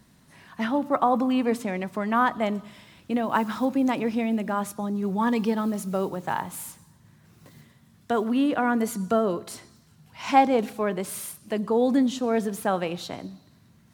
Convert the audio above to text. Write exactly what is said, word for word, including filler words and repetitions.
I hope we're all believers here, and if we're not, then, you know, I'm hoping that you're hearing the gospel and you want to get on this boat with us. But we are on this boat headed for this, the golden shores of salvation.